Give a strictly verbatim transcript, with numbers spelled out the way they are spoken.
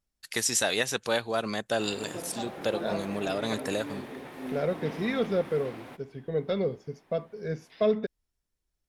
Que si sabías se puede jugar Metal Slug, pero con Claro, emulador en el teléfono. claro que sí, o sea, pero te estoy comentando, es, pat- es parte.